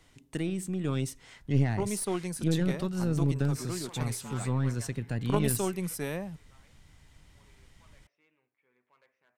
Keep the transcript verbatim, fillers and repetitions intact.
três milhões de reais. E olhando todas as mudanças com as fusões das secretarias,